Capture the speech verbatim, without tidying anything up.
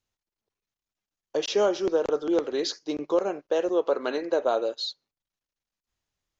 Això ajuda a reduir el risc d'incórrer en pèrdua permanent de dades.